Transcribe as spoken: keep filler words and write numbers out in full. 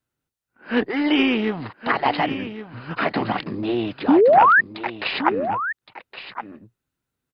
Leave! Paladin! Leave. I do not need your protection.